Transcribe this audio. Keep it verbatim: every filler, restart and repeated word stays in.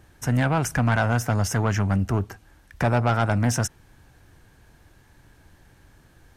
Ensenyava als camarades de la seua joventut, cada vegada més